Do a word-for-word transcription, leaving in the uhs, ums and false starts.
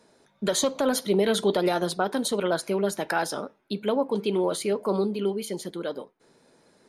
De sobte les primeres gotellades baten sobre les teules de casa i plou a continuació com un diluvi sense aturador.